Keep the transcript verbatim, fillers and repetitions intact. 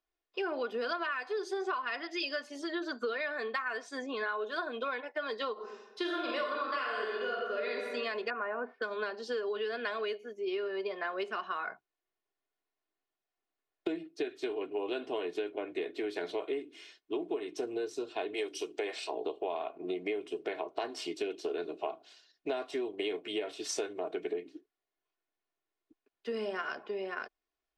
因为我觉得吧，就是生小孩这是一个其实就是责任很大的事情啊。我觉得很多人他根本就就是说你没有那么大的一个责任心啊，你干嘛要生呢？就是我觉得难为自己，又有一点难为小孩。对，这这我我认同你这个观点，就是想说，哎，如果你真的是还没有准备好的话，你没有准备好担起这个责任的话，那就没有必要去生嘛，对不对？对呀，对呀。